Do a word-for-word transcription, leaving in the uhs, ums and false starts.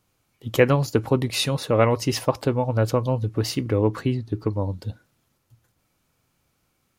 Les cadences de production se ralentissent fortement en attendant de possibles reprises de commandes.